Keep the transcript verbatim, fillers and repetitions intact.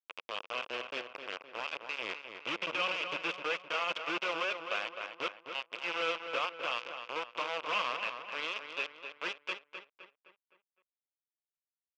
You can donate to this Break Dodge through their website, whiskey road dot com, or call Ron at three eight six, three six six.